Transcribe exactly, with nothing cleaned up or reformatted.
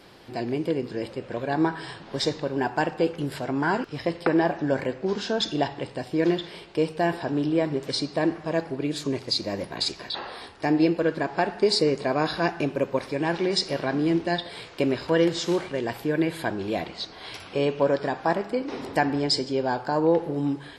Fundamentalmente dentro de este programa pues es por una parte informar y gestionar los recursos y las prestaciones que estas familias necesitan para cubrir sus necesidades básicas. También por otra parte se trabaja en proporcionarles herramientas que mejoren sus relaciones familiares. Eh, por otra parte también se lleva a cabo un